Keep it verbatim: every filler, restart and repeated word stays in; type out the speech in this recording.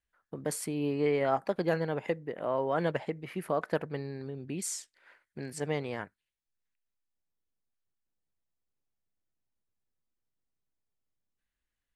بس اعتقد يعني انا بحب او انا بحب فيفا اكتر من من بيس من زمان يعني.